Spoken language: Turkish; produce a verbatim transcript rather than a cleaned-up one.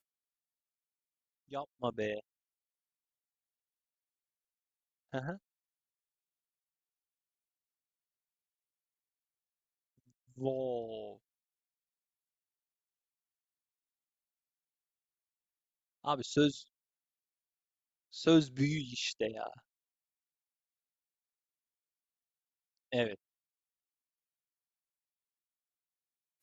Yapma be. Hı hı. Wow. Abi söz söz büyü işte ya. Evet.